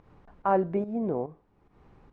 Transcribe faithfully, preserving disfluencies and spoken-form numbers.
albino